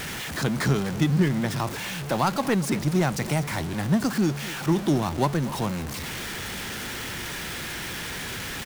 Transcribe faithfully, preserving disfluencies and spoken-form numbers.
เขินๆนิดนึงนะครับแต่ว่าก็เป็นสิ่งที่พยายามจะแก้ไขอยู่นะนั่นก็คือรู้ตัวว่าเป็นคน